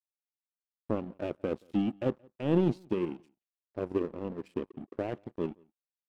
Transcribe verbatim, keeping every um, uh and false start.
from F S G at any stage of their ownership, and practically